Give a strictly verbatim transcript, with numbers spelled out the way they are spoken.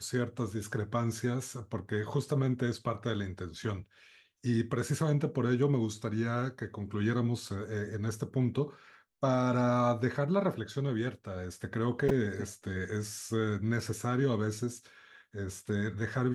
ciertas discrepancias porque justamente es parte de la intención. Y precisamente por ello me gustaría que concluyéramos eh, en este punto para dejar la reflexión abierta. Este, creo que este, es eh, necesario a veces este, dejar